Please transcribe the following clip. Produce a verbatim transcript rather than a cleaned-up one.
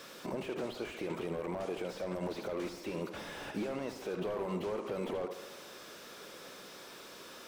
Începem să știm, prin urmare, ce înseamnă muzica lui Sting. Ea nu este doar un dor pentru a